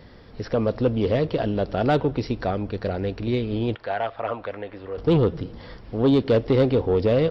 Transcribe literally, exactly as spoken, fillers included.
इसका मतलब यह है कि अल्लाह ताला को किसी काम के कराने के लिए ईंट गारा फराहम करने की जरूरत नहीं होती। वो ये कहते हैं कि हो जाए